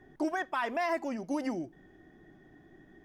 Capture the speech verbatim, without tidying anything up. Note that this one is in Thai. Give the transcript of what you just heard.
กูไม่ไปแม่ให้กูอยู่กูอยู่